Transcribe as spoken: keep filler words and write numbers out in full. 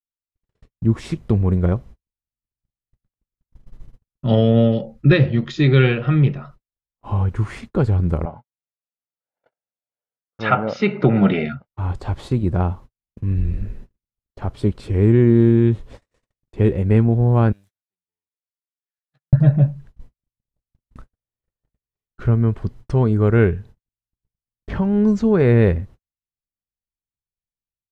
육식 동물인가요? 어, 네, 육식을 합니다. 아, 육식까지 한다라. 그러면, 잡식 동물이에요. 아, 잡식이다. 음, 잡식 제일, 제일 애매모호한. 그러면 보통 이거를 평소에